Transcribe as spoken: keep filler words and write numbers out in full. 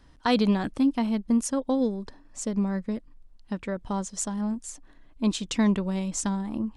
"I did not think I had been so old," said Margaret, after a pause of silence, and she turned away, sighing.